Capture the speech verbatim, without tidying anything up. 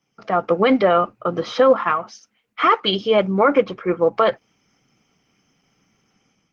looked out the window of the show house, happy he had mortgage approval, but